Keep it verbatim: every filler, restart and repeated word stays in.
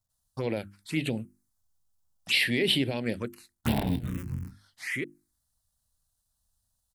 后呢，是一种学习方面和学。